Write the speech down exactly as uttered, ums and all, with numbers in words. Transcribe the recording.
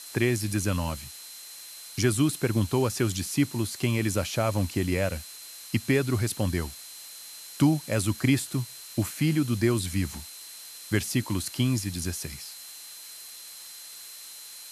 treze, dezenove. Jesus perguntou a seus discípulos quem eles achavam que ele era, e Pedro respondeu: Tu és o Cristo, o Filho do Deus vivo. Versículos quinze e dezesseis.